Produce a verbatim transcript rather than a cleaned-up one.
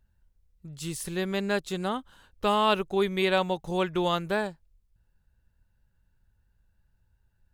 जिसलै में नच्चनां तां हर कोई मेरा मखौल डुआंदा ऐ।